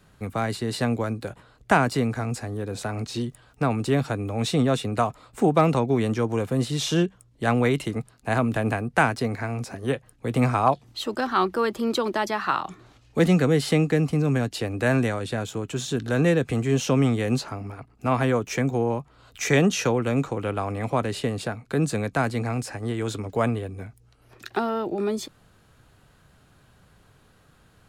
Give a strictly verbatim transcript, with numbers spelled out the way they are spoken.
引发一些相关的大健康产业的商机。那我们今天很荣幸邀请到富邦投顾研究部的分析师杨维婷来和我们谈谈大健康产业。维婷好。鼠哥好，各位听众大家好。维婷可不可以先跟听众朋友简单聊一下说，就是人类的平均寿命延长嘛，然后还有全国全球人口的老年化的现象跟整个大健康产业有什么关联呢？呃，我们